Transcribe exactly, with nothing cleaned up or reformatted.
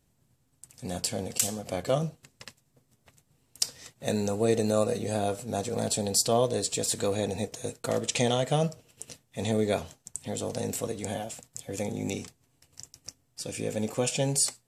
And now turn the camera back on. And the way to know that you have Magic Lantern installed is just to go ahead and hit the garbage can icon. And here we go. Here's all the info that you have, everything you need. So if you have any questions,